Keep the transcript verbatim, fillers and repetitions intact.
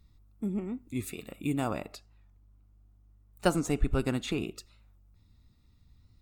Mm-hmm. You feel it. You know it. Doesn't say people are going to cheat.